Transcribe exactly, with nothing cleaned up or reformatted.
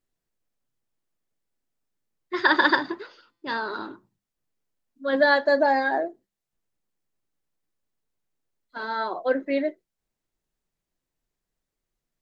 हाँ, मजा आता था यार। हाँ और फिर